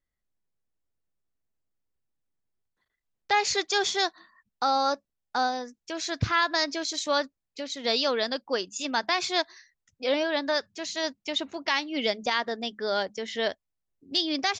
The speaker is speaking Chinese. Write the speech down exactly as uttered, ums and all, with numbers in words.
但是就是呃呃，就是他们就是说，就是人有人的轨迹嘛，但是人有人的就是就是不干预人家的那个就是命运，但